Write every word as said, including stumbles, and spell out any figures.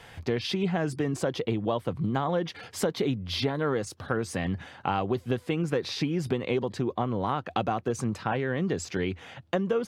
She has been such a wealth of knowledge, such a generous person uh, with the things that she's been able to unlock about this entire industry. And those